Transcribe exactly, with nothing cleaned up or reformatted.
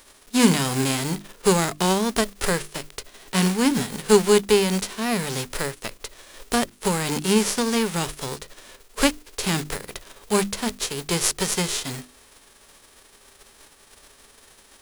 You know men who are all but perfect, and women who would be entirely perfect, but for an easily ruffled, quick-tempered, or touchy disposition.